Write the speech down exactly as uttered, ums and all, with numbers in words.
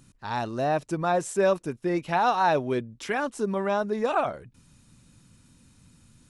I laughed to myself to think how I would trounce him around the yard.